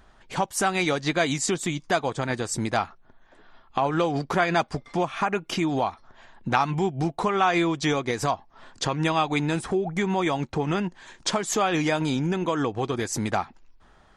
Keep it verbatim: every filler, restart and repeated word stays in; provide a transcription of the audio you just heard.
협상의 여지가 있을 수 있다고 전해졌습니다. 아울러 우크라이나 북부 하르키우와 남부 무콜라이오 지역에서 점령하고 있는 소규모 영토는 철수할 의향이 있는 걸로 보도됐습니다.